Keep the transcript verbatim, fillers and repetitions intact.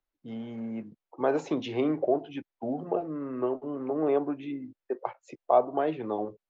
E, mas assim, de reencontro de turma, não não lembro de ter participado mais não.